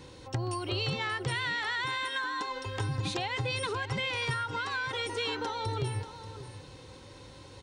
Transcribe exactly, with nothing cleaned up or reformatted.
পুরিয়া গেল সেদিন হতে আমার জীবন